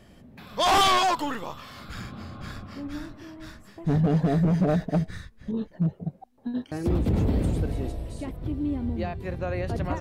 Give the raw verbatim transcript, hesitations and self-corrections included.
O kurwa! czterdzieści. Ja pierdolę, jeszcze masz